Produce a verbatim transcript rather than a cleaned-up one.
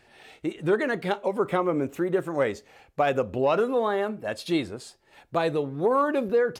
They're going to overcome them in three different ways. By the blood of the Lamb, that's Jesus. By the word of their